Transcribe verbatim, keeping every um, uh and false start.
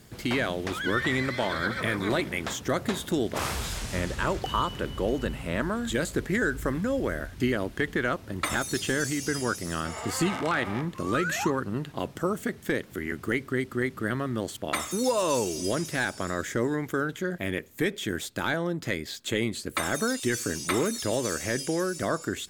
T L was working in the barn, and lightning struck his toolbox. And out popped a golden hammer? Just appeared from nowhere. T L picked it up and tapped the chair he'd been working on. The seat widened, the legs shortened, a perfect fit for your great-great-great-grandma Millspaw. Whoa! One tap on our showroom furniture, and it fits your style and taste. Change the fabric, different wood, taller headboard, darker stone.